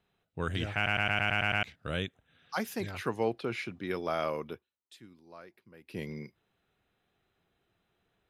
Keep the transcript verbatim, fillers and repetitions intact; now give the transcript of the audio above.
where he yeah. had, right? I think yeah. Travolta should be allowed to like making